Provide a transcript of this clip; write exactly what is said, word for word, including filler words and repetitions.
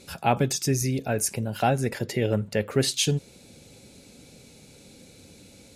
arbeitete sie als Generalsekretärin der Christian